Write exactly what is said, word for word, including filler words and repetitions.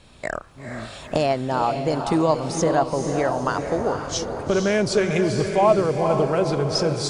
And uh, then two of them sit up over here on my porch. But a man saying he was the father of one of the residents said